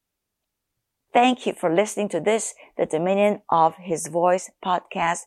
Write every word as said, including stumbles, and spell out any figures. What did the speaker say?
Thank you for listening to this, the Dominion of His Voice podcast